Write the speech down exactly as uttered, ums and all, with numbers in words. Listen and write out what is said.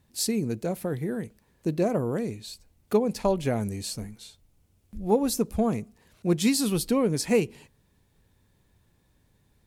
seeing, the deaf are hearing, the dead are raised. Go and tell John these things. What was the point? What Jesus was doing is, hey,